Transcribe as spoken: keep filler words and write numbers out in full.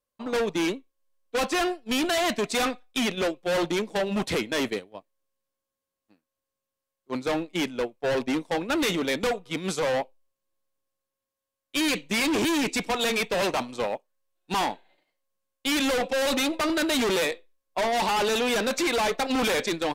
老啲，或者米呢就將一路波領空冇提內về喎。觀眾一路波領空，นั่นเนี่ยอยู่เลยโน้กิมโซอีดิ้งฮีจิพอเลงอีตอลดำโซมออี路波領幫นั่นเนี่ยอยู่เลยโอ้ฮาเลลูยานั่นที่ลายตั้งมูเลยจินจง